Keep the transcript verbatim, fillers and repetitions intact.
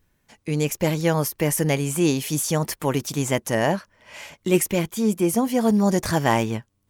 Une expérience personnalisée et efficiente pour l'utilisateur, l'expertise des environnements de travail.